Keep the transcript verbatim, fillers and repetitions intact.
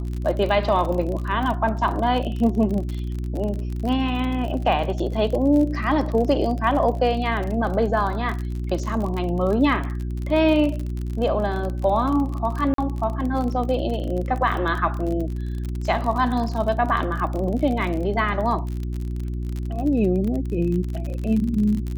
Vậy thì vai trò của mình cũng khá là quan trọng đấy. Ừm, nghe em kể thì chị thấy cũng khá là thú vị, cũng khá là ok nha. Nhưng mà bây giờ nha, chuyển sang một ngành mới nha. Thế liệu là có khó khăn không? Khó khăn hơn so với các bạn mà học sẽ khó khăn hơn so với các bạn mà học đúng chuyên ngành đi ra, đúng không? Có nhiều luôn á chị, tại em